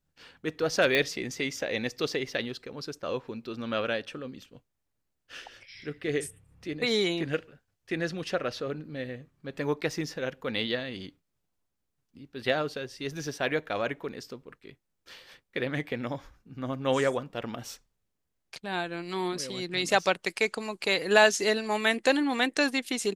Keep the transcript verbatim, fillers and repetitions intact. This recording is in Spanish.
Ve tú a saber si en, seis, a- en estos seis años que hemos estado juntos no me habrá hecho lo mismo. Creo que tienes, Sí, tienes, tienes mucha razón. Me, me tengo que sincerar con ella y, y pues ya, o sea, si es necesario acabar con esto porque créeme que no, no, no voy a aguantar más. claro, No no, voy a sí, lo aguantar hice. más. Aparte que como que las, el momento en el momento es difícil,